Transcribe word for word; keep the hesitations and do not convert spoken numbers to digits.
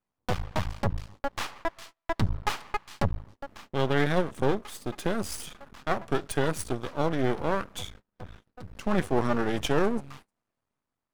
Well, there you have it, folks. The test, output test of the Audio Art twenty-four hundred H O.